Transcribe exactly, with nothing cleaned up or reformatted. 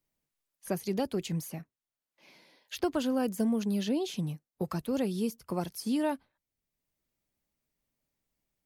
Сосредоточимся. Что пожелать замужней женщине, у которой есть квартира,